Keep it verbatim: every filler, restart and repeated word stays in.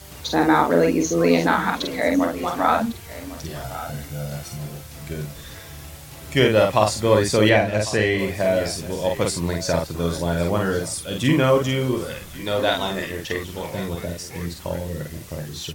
them out really easily and not have to carry more than one rod. Yeah, that's another good good uh, possibility. So yeah, S A has. Well, I'll put some links out to those lines. I wonder, it's, uh, do you know do you, uh, do you know that line, that interchangeable thing, what that thing's called, or you probably just